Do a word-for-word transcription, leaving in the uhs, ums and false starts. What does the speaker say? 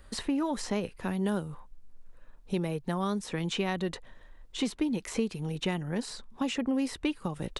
It's for your sake, I know. He made no answer, and she added, She's been exceedingly generous. Why shouldn't we speak of it?